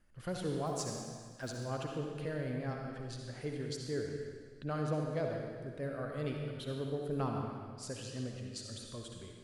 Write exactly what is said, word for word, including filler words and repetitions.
Professor Watson, as a logical carrying out of his behaviorist theory, denies altogether that there are any observable phenomena such as images are supposed to be.